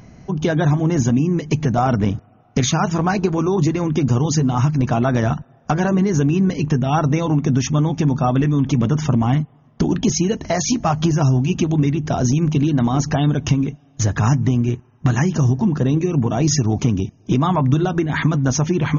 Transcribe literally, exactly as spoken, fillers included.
कि अगर हम उन्हें जमीन में इक्तदार दें, इरशाद फरमाए कि वो लोग जिन्हें उनके घरों से नाहक निकाला गया, अगर हम इन्हें जमीन में इक्तदार दें और उनके दुश्मनों के मुकाबले में उनकी मदद फरमाएं तो उनकी सीरत ऐसी पाकीज़ा होगी कि वो मेरी ताज़ीम के लिए नमाज कायम रखेंगे, ज़कात देंगे, भलाई का हुक्म करेंगे और बुराई से रोकेंगे। इमाम अब्दुल्ला बिन अहमद नसफी